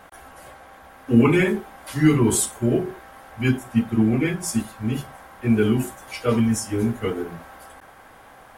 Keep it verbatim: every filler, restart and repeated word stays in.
Ohne Gyroskop wird die Drohne sich nicht in der Luft stabilisieren können.